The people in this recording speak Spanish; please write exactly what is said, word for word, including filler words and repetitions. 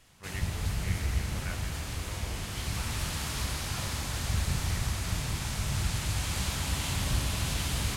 proyectos que realmente